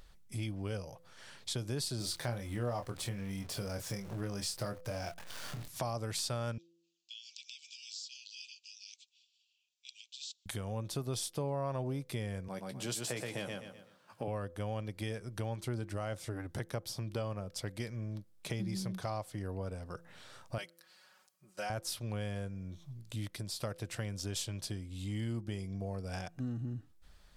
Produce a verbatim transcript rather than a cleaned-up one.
He will. So this is kind of your opportunity to, I think, really start that father-son. Going to the store on a weekend, like, like just, just take, take him. him. Or going to get going through the drive-thru to pick up some donuts or getting Katie mm-hmm. some coffee or whatever. Like, that's when you can start to transition to you being more that. Mm-hmm.